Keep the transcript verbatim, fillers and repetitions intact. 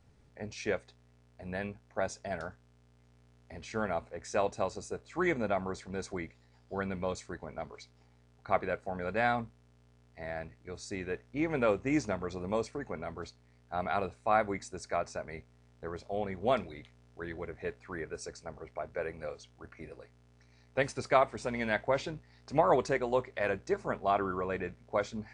and Shift and then press Enter. And sure enough, Excel tells us that three of the numbers from this week were in the most frequent numbers. We'll copy that formula down, and you'll see that even though these numbers are the most frequent numbers, um, out of the five weeks that Scott sent me, there was only one week where you would have hit three of the six numbers by betting those repeatedly. Thanks to Scott for sending in that question. Tomorrow we'll take a look at a different lottery-related question.